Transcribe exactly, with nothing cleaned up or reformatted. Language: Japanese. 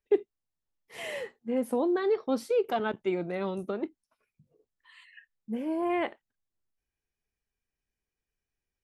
で、そんなに欲しいかなっていうね、本当に。ねえ。